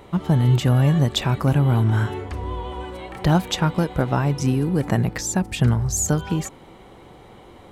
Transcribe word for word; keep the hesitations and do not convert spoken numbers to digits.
and enjoy the chocolate aroma. Dove chocolate provides you with an exceptional silky